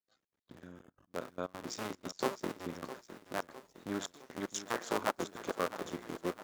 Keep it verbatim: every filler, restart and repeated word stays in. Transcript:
ya but um you see this sort of thing ah like you you try so hard to secure a G P A